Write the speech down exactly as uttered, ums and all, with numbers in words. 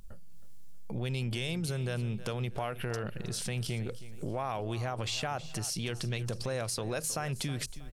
winning games, and then Tony Parker is thinking, wow, we have a shot this year to make the playoffs, so let's sign two